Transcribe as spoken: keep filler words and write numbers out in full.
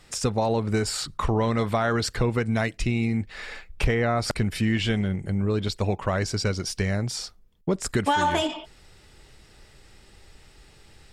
of all of this coronavirus, COVID nineteen chaos, confusion, and, and really just the whole crisis as it stands? What's good well, for you? Thank-